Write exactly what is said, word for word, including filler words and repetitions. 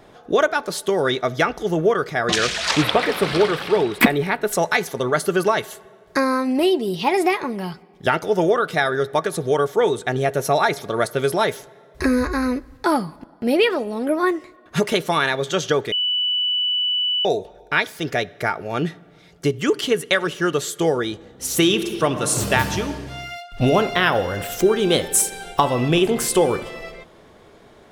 What about the story of Yankel the water carrier whose buckets of water froze and he had to sell ice for the rest of his life? Um, maybe. How does that one go? Yankel the water carrier's buckets of water froze and he had to sell ice for the rest of his life. Uh, um, oh, maybe I have a longer one? Okay, fine, I was just joking. Oh, I think I got one. Did you kids ever hear the story, Saved from the Statue? One hour and forty minutes of amazing story.